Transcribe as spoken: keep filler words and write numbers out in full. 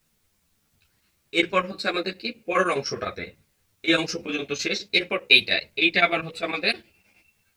এরপর হচ্ছে আমাদের কি পরের অংশটাতে এই অংশ পর্যন্ত শেষ। এরপর এইটা এইটা আবার হচ্ছে আমাদের